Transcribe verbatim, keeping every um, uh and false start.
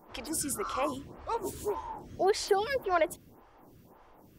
You could just use the key. Well, sure, if you want to...